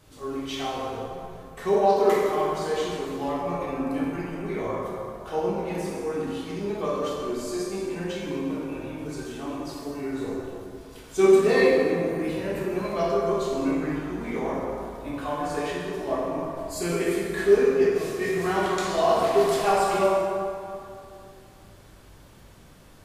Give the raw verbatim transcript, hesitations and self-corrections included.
early childhood. Co-author of Conversations with Lagma and Remembering Who We Are, Cullen began supporting the healing of others through assisting energy movement when he was as young as four years old. So today, we will be hearing from them about their books, Remembering Who We Are and Conversations with Lagma. So if you could, get a big round of applause, big house